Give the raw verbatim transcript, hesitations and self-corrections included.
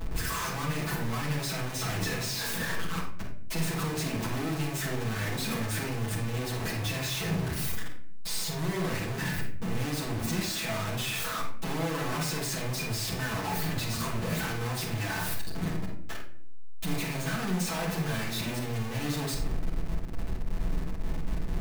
The chronic rhinosinusitis, difficulty breathing through the nose or feeling of nasal congestion, swelling, nasal discharge, or a loss of sense of smell, which is called anosmia. You can examine inside the nose using a nasal